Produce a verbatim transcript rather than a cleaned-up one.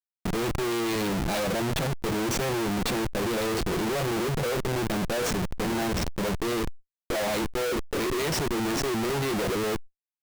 Creo que agarrar mucha experiencia y mucha historia de eso. Y bueno, me gusta ver cómo cantarse temas, creo que trabajito de eso, de ese medio y ya luego